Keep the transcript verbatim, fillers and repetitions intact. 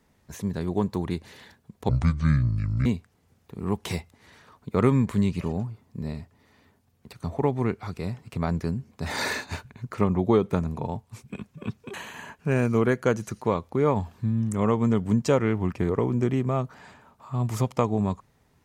맞습니다. 요건 또 우리 법비디님이 또 이렇게 여름 분위기로 네 약간 호러블하게 이렇게 만든 네. 그런 로고였다는 거. 네, 노래까지 듣고 왔고요. 음, 여러분들 문자를 볼게요. 여러분들이 막 아, 무섭다고 막